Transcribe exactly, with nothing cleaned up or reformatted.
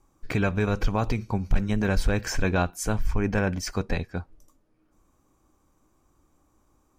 che lo aveva trovato in compagnia della sua ex ragazza fuori dalla discoteca.